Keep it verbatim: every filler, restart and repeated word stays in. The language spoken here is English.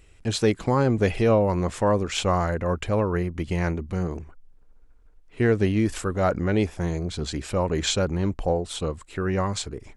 As they climbed the hill on the farther side, artillery began to boom. Here the youth forgot many things as he felt a sudden impulse of curiosity.